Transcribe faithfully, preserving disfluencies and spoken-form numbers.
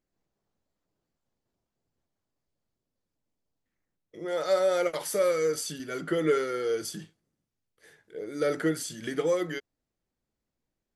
Ah, alors ça, euh, si, l'alcool, euh, si. L'alcool, si. Les drogues,